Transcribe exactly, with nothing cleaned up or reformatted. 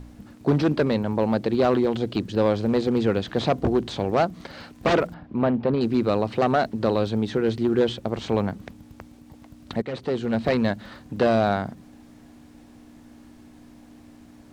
conjuntament amb el material i els equips de les demés emissores que s'ha pogut salvar, per mantenir viva la flama de les emissores lliures a Barcelona. Aquesta és una feina de